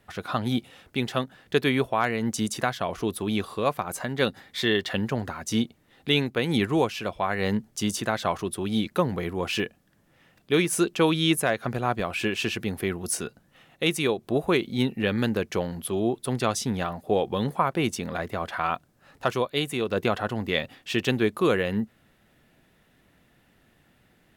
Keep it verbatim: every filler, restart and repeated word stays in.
是抗议，并称这对于华人及其他少数族裔合法参政是沉重打击，令本已弱势的华人及其他少数族裔更为弱势。刘易斯周一在堪培拉表示，事实并非如此。A S I O 不会因人们的种族、宗教信仰或文化背景来调查。他说 ，A S I O 的调查重点是针对个人。